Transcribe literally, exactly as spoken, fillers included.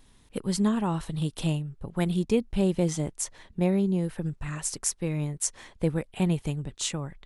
It was not often he came, but when he did pay visits, Mary knew from past experience they were anything but short.